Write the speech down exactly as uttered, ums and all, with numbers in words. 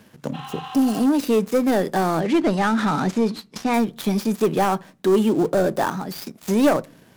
动作。嗯，因为其实真的，呃，日本央行啊是现在全世界比较独一无二的哈，是只有